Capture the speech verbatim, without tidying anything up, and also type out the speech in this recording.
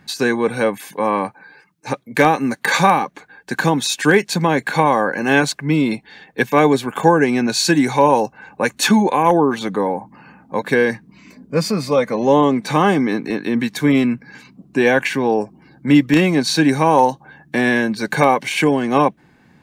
So they would have uh, gotten the cop to come straight to my car and ask me if I was recording in the city hall like two hours ago. Okay, this is like a long time in, in, in between the actual me being in city hall and the cops showing up